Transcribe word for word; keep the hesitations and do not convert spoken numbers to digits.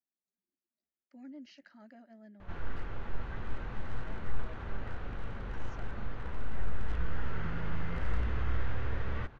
Born in Chicago, Illinois.